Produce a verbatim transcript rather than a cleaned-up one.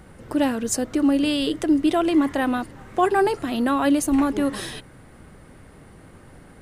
कुराहरू छ त्यो मैले एकदम बिरलै मात्रामा पढ्न नै पाइनँ अहिलेसम्म। त्यो